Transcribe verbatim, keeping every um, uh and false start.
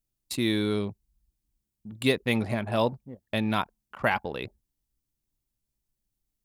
to get things handheld Yeah. and not crappily.